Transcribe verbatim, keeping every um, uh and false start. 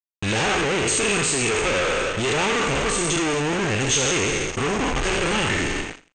நாம எக்ஸ்பெரிமெண்ட் செய்யறப்ப ஏதாவது தப்பு செஞ்சிருவோம்னு நினைச்சாலே ரொம்ப பதட்டமா இருக்கு.